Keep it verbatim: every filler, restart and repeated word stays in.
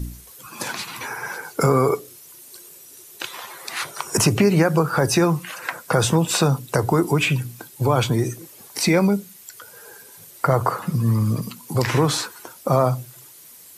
Теперь я бы хотел коснуться такой очень важной темы, как вопрос о